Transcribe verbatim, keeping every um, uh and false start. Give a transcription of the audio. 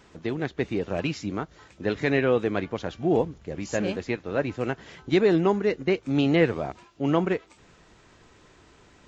de una especie rarísima del género de mariposas búho, que habita ¿Sí? en el desierto de Arizona, lleve el nombre de Minerva, un nombre